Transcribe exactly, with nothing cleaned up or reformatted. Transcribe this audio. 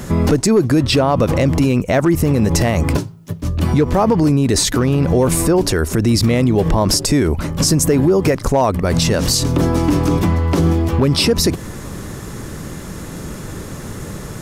but do a good job of emptying everything in the tank. You'll probably need a screen or filter for these manual pumps too, since they will get clogged by chips. When chips